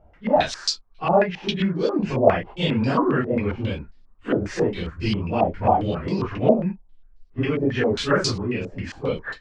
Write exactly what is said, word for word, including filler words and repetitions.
Yes, I should be willing to like any number of Englishmen, for the sake of being liked by one Englishwoman. He looked at Joe expressively as he spoke.